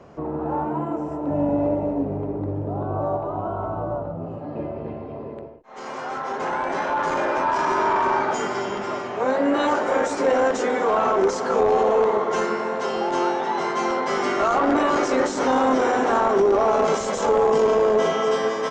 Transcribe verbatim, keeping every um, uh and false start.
When I first held you, I was cold. A melting snowman, I was told.